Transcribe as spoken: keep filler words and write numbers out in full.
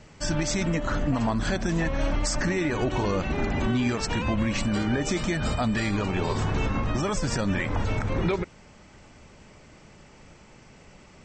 Собеседник на Манхэттене, в сквере около Нью-Йоркской публичной библиотеки Андрей Гаврилов. Здравствуйте, Андрей. Добрый